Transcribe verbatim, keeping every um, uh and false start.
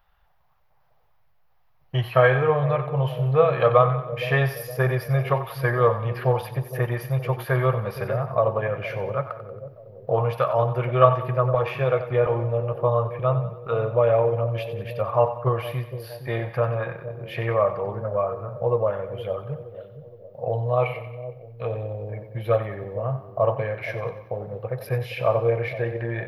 Hikâyeli oyunlar konusunda ya ben şey serisini çok seviyorum. Need for Speed serisini çok seviyorum mesela araba yarışı olarak. Onun işte Underground ikiden başlayarak diğer oyunlarını falan filan, eee, bayağı oynamıştım. İşte Hot Pursuit diye bir tane şeyi vardı, oyunu vardı. O da bayağı güzeldi. Onlar, eee, güzel geliyor bana araba yarışı oyunu olarak. Sen hiç araba yarışıyla ilgili bir